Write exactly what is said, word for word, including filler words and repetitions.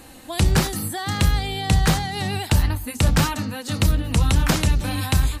one desire. Fantasies about him that you wouldn't wanna read about.